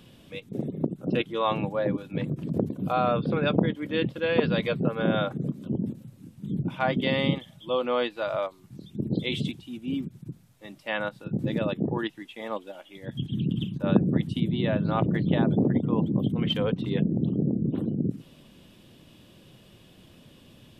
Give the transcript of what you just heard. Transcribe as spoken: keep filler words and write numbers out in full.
me. I'll take you along the way with me. Uh, some of the upgrades we did today is I got them a high gain, low noise um, H D T V antenna, so they got like forty-three channels out here. So free T V as an off-grid cabin, pretty cool. Let me show it to you.